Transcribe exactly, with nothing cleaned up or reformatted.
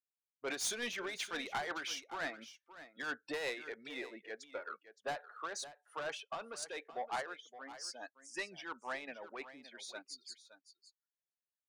But as soon as you reach for the Irish Spring, your day immediately gets better. That crisp, fresh, unmistakable Irish Spring scent zings your brain and awakens your senses.